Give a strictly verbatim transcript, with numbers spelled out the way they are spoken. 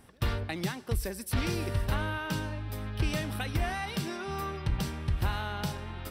And Yankel says it's me. I, ki em chayenu.